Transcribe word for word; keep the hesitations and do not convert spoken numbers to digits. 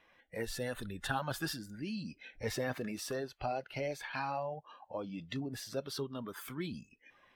S. Anthony Thomas. This is the S. Anthony Says podcast. How are you doing? This is episode number three